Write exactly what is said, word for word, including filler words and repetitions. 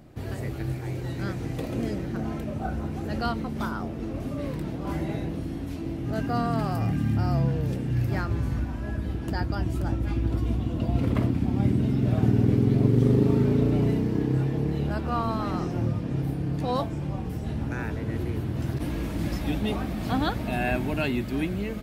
ใส่ตะไคร้อ่ะหนึ่งค่ะแล้วก็ข้าวเปล่าแล้วก็เอายำดากอนสลัดแล้วก็โค้กบ้าเลยนะสิ Excuse me? Uh-huh. Uh, what are you doing here?